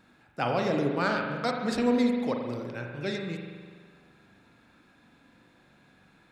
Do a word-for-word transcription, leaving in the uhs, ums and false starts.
แต่ว่าอย่าลืมว่ามันก็ไม่ใช่ว่าไม่มีกฎเลยนะมันก็ยังมี